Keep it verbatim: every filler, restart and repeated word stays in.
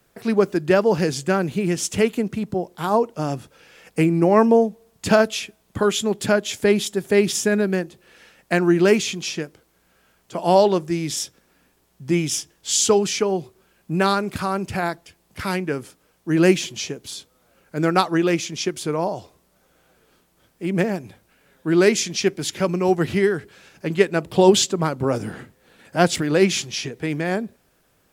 Exactly what the devil has done. He has taken people out of a normal touch, personal touch, face-to-face sentiment and relationship to all of these, these social, non-contact kind of relationships. And they're not relationships at all. Amen. Relationship is coming over here and getting up close to my brother. That's relationship. Amen.